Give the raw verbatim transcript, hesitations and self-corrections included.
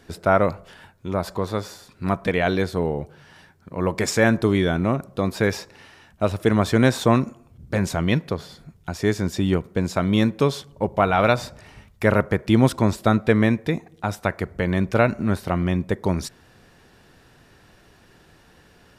estar las cosas materiales o, o lo que sea en tu vida, ¿no? Entonces, las afirmaciones son pensamientos, así de sencillo, pensamientos o palabras que repetimos constantemente hasta que penetran nuestra mente consciente.